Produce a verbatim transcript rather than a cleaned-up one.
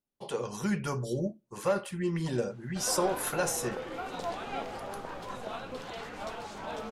rue de Brou, vingt-huit mille huit cents Flacé